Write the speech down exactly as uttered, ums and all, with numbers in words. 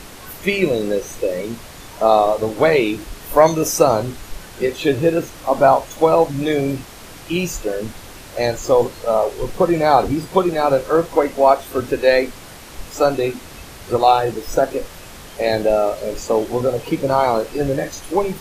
feeling this thing, uh, the wave from the sun. It should hit us about twelve noon Eastern, and so uh, we're putting out, he's putting out an earthquake watch for today, Sunday, July the second, and, uh, and so we're going to keep an eye on it. In the next twenty